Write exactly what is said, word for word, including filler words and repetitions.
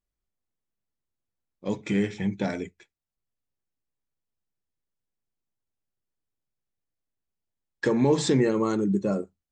اوكي، فهمت عليك. كم موسم يا مان البتاع ده؟